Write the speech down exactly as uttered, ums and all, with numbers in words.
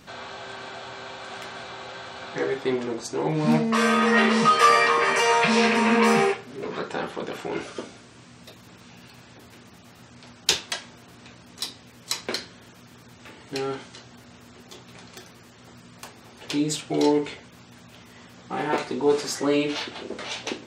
Everything looks normal. But time for the phone. Uh, piecework. I have to go to sleep.